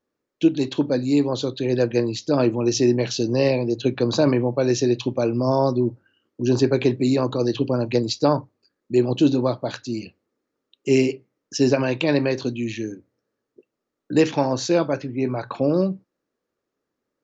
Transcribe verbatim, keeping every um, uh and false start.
toutes les troupes alliées vont se retirer d'Afghanistan, ils vont laisser des mercenaires et des trucs comme ça, mais ils ne vont pas laisser les troupes allemandes ou, ou je ne sais pas quel pays a encore des troupes en Afghanistan, mais ils vont tous devoir partir. Et c'est les Américains les maîtres du jeu. Les Français, en particulier Macron,